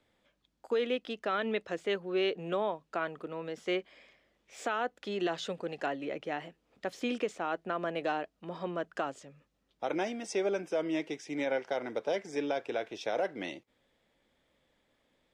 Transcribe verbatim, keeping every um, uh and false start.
कोयले की कान में फंसे हुए नौ कारकुनों में से सात की लाशों को निकाल लिया गया है। तफसील के साथ नामानिगार मोहम्मद कासिम। अरनाई में सिविल इंतजामिया के एक सीनियर एहलकार ने बताया कि जिला किला के शारग में